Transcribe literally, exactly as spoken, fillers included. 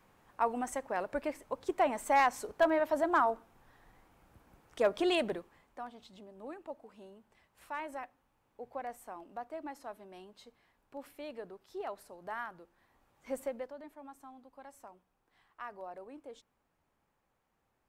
alguma sequela. Porque o que está em excesso também vai fazer mal, que é o equilíbrio. Então, a gente diminui um pouco o rim, faz a, o coração bater mais suavemente, para o fígado, que é o soldado, receber toda a informação do coração. Agora, o intestino